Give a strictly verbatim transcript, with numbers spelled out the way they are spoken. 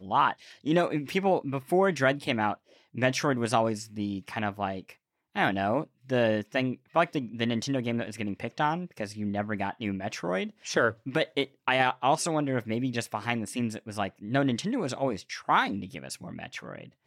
a lot. You know, people, before Dread came out, Metroid was always the kind of like, I don't know, the thing, like the, the Nintendo game that was getting picked on because you never got new Metroid. Sure. But it, I also wonder if maybe just behind the scenes it was like, no, Nintendo was always trying to give us more Metroid.